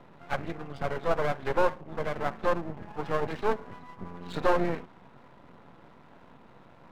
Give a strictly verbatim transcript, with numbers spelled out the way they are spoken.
تبلیغ مسرزا و لباس بود و در رفتار او مشاهده شد، صدای